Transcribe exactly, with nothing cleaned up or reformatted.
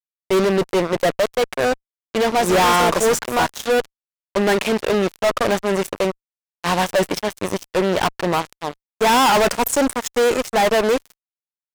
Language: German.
Szene mit dem mit der Bettdecke, die nochmal so ja, groß gemacht wird. Und man kennt irgendwie Flocke und dass man sich so denkt, ja, was weiß ich, was die sich irgendwie abgemacht haben. Ja, aber trotzdem verstehe ich leider nicht,